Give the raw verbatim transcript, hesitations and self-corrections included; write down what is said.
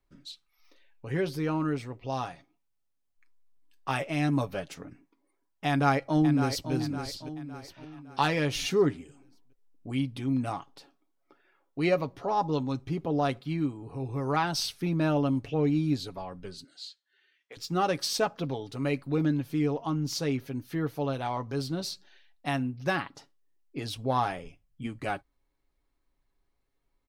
Well, here's the owner's reply. I am a veteran, and I own and this I business. Own, and I, own, I assure you, we do not. We have a problem with people like you who harass female employees of our business. It's not acceptable to make women feel unsafe and fearful at our business, and that is why you got